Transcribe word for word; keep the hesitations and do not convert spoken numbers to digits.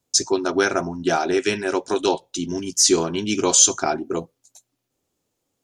Seconda guerra mondiale vennero prodotti munizioni di grosso calibro.